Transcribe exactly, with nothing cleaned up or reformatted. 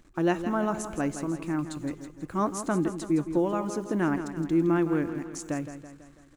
I left my last place on account of it. I can't stand it to be up all hours of the night and do my work next day.